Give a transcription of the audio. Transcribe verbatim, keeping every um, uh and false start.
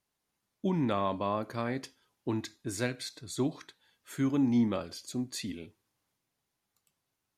Unnahbarkeit und Selbstsucht führen niemals zum Ziel.